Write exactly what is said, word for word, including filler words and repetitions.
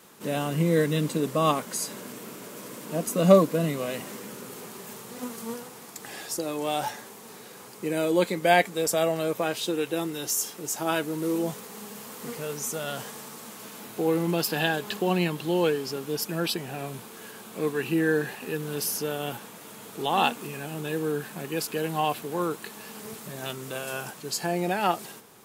down here and into the box. That's the hope anyway. So, uh, you know, looking back at this, I don't know if I should have done this, this hive removal, because, uh, boy, we must have had twenty employees of this nursing home over here in this uh, lot, you know, and they were, I guess, getting off work and uh, just hanging out.